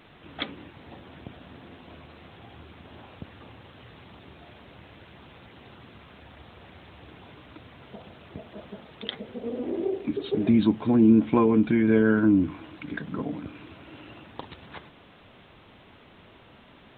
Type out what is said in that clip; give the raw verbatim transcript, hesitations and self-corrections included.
Get some diesel clean flowing through there and get it going.